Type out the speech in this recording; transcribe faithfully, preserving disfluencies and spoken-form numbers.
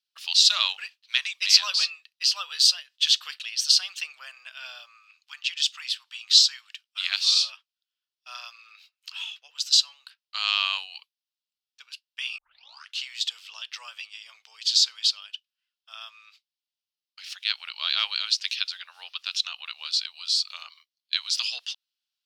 So it, many bands. It's like when it's like it's like, just quickly. It's the same thing when um, when Judas Priest were being sued over. Yes. Um, oh, what was the song? Uh, that was being accused of like driving a young boy to suicide. Um, I forget what it was. I, I always think heads are gonna roll, but that's not what it was. It was um, it was the whole. Pl-